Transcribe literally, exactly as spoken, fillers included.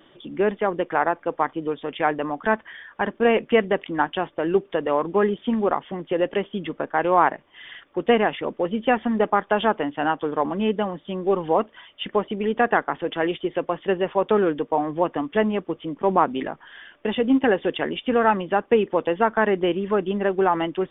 Gărzi au declarat că Partidul Social-Democrat ar pierde prin această luptă de orgolii singura funcție de prestigiu pe care o are. Puterea și opoziția sunt departajate în Senatul României de un singur vot și posibilitatea ca socialiștii să păstreze fotoliul după un vot în plen e puțin probabilă. Președintele socialiștilor a mizat pe ipoteza care derivă din regulamentul